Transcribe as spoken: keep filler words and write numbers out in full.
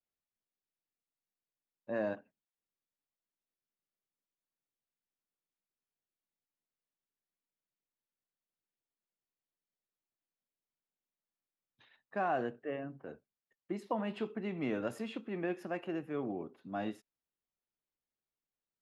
É, cara, tenta. Principalmente o primeiro. Assiste o primeiro que você vai querer ver o outro, mas